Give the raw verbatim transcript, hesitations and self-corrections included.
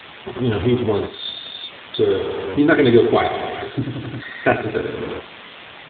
you know, he wants to, he's not going to go quiet. That's the thing.